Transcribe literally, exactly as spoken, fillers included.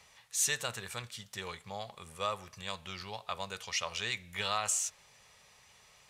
C'est un téléphone qui théoriquement va vous tenir deux jours avant d'être rechargé grâce